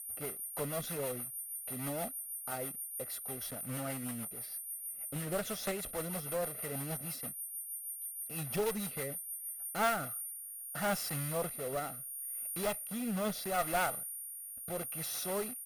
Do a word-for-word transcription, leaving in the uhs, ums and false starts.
que conoce hoy que no hay excusa, no hay límites. En el verso seis podemos ver, Jeremías dice, y yo dije, ah, ah, Señor Jehová, he aquí no sé hablar, porque soy